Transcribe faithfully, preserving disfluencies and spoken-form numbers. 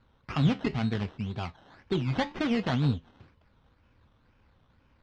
강력히 반대를 했습니다. 또 이석철 회장이